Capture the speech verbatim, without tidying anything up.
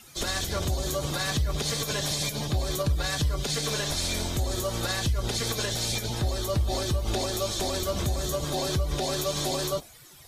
Mash 'em, boy, love mash 'em, chick 'em in a stew, boy, love mash 'em, chick 'em in a stew, boy, love mash 'em, chick 'em in a stew, boy, love, boy, love, boy, love, boy, love, boy, love, boy, love, boy, love, boy, love.